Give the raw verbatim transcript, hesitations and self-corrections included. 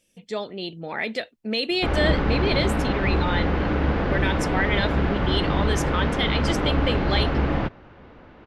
don't need more. I don't, maybe it does, maybe it is teetering on we're not smart enough and we need all this content. I just think they like